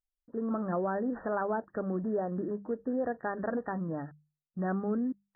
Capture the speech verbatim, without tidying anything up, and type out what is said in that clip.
Ling mengawali selawat kemudian diikuti rekan-rekannya. Namun,